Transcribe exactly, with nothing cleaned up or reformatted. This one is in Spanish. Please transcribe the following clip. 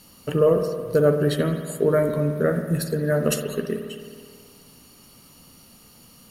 Los lords de la prisión jura encontrar y exterminar a los fugitivos.